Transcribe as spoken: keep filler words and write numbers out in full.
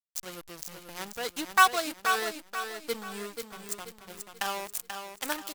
a Disney fan, but you probably, you probably, probably the news from someplace else, and I'm just